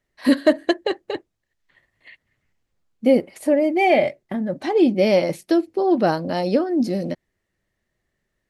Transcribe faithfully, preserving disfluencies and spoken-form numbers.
で、それで、あの、パリでストップオーバーがよんじゅうなな